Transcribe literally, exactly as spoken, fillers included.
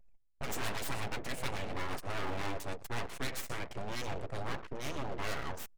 That's a little bit different as well. You know, to, to treat that community, because that community has